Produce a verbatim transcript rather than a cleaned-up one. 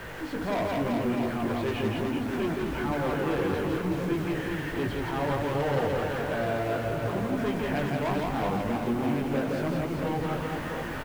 It's a call to a conversation. Power is powerful. Uh, I don't think it has lost power. I believe that some people